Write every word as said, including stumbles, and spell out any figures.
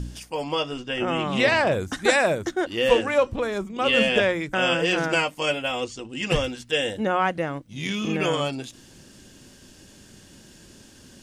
For Mother's Day weekend. Yes, yes. yes. For real players, Mother's yeah. Day. Uh, uh-huh. It's not fun at all, Sybil. You don't understand. No, I don't. You no. don't understand.